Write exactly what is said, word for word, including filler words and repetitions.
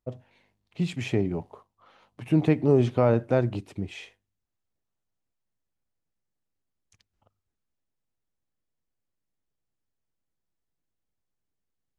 Hiçbir şey yok. Bütün teknolojik aletler gitmiş.